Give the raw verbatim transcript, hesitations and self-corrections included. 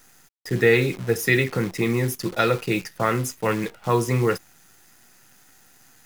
Today, the city continues to allocate funds for housing restoration.